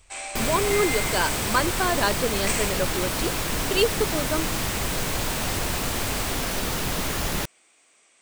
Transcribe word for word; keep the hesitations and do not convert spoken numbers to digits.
మోన్యూల్ యొక్క మన్పా రాజ్య నియంత్రణలోకి వచ్చి క్రీస్తు పూర్వం